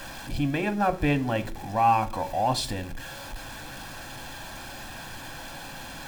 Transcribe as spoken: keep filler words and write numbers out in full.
He may have not been like Rock or Austin,